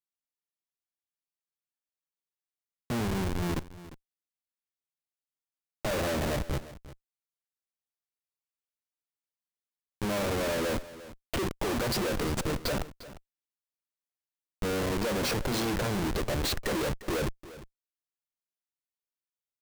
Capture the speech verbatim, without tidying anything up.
食事管理とかもしっかりやってやる。